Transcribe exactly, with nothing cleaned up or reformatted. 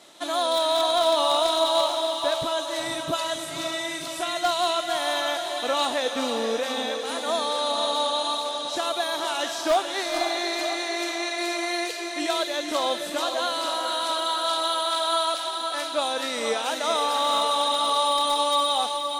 به پذیر پذیر سلام راه دور منو شب هشتمی یادت افتادم انگاری الان